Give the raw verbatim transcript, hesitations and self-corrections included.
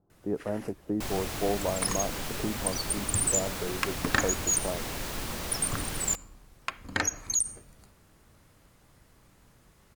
The Atlantic seaboard fall line marks the Piedmont's east boundary with the coastal plain.